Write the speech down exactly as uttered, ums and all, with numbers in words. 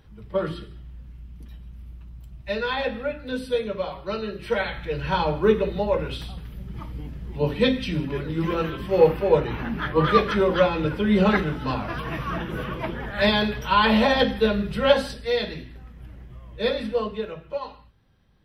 the person. And I had written this thing about running track and how rigor mortis will hit you when you run the four forty, will get you around the three hundred mark. And I had them dress Eddie. Eddie's going to get a bump